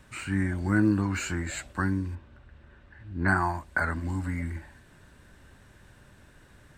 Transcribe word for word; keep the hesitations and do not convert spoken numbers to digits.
See When Lucy Spring now at a movie